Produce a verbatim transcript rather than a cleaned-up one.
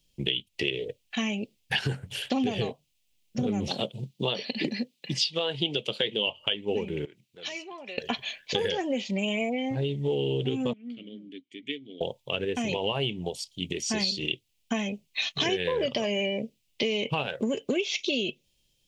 でいて、はい。どんなのどんなのまあ、まあ、一番頻度高いのはハイボールなんです。ハイボール、あ、そうなんですね。ハイボールばっか飲んでて、でも、あれです、はい、まあ、ワインも好きですし。はい。はい、ハイボールって、はい、ウ, ウイスキ